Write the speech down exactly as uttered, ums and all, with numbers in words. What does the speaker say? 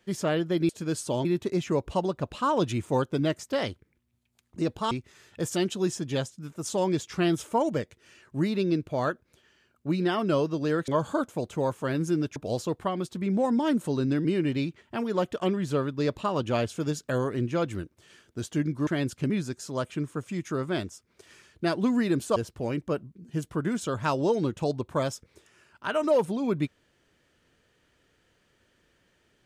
decided they needed to this song needed to issue a public apology for it the next day. The apology essentially suggested that the song is transphobic, reading in part, "We now know the lyrics are hurtful to our friends in the trip, also promise to be more mindful in their community, and we'd like to unreservedly apologize for this error in judgment. The student group trans music selection for future events." Now, Lou Reed himself at this point, but his producer, Hal Willner, told the press, "I don't know if Lou would be